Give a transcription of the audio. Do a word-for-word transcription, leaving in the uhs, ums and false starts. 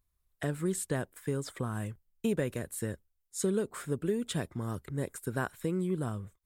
Every step feels fly. eBay gets it. So look for the blue check mark next to that thing you love.